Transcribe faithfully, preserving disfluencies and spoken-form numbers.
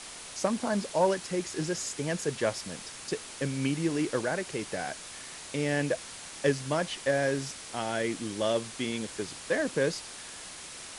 sometimes all it takes is a stance adjustment to immediately eradicate that. And as much as I love being a physical therapist,